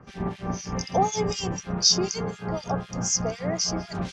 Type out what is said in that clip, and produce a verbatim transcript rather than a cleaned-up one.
Well, I mean, she didn't go up the stairs. She went